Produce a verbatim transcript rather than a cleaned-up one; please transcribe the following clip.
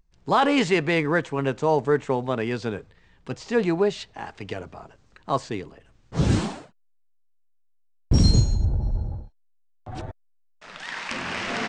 A lot easier being rich when it's all virtual money, isn't it? But still you wish? Ah, forget about it. I'll see you later.